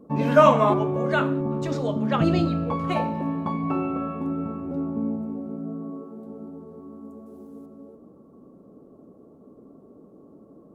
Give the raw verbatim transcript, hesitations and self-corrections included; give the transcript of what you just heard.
你让吗？我不让，就是我不让，因为你不配。